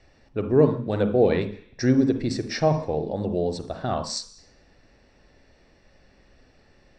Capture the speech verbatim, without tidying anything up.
Lebrum, when a boy, drew with a piece of charcoal on the walls of the house.